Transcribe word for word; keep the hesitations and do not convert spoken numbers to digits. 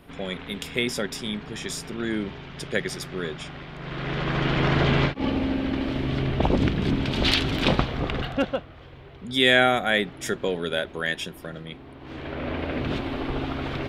point in case our team pushes through to Pegasus Bridge. Yeah, I trip over that branch in front of me.